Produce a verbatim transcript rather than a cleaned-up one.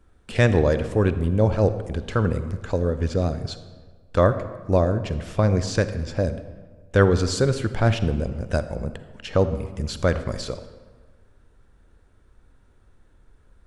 Candlelight afforded me no help in determining the color of his eyes. Dark, large, and finely set in his head, there was a sinister passion in them at that moment which held me in spite of myself.